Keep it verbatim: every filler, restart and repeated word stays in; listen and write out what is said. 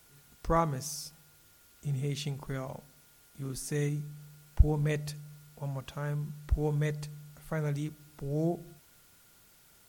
Promise in Haitian Creole. You say promet one more time, promet. Finally, pro